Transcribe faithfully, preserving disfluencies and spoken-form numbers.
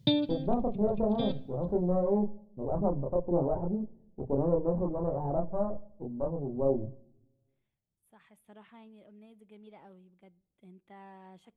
بالظبط هي كمان وهاخد ان انا ايه ببقى انا اتبسطت لوحدي وكمان الناس اللي انا اعرفها اتبسطت زيي. صح، الصراحة يعني الأمنية دي جميلة قوي بجد. انت شكلك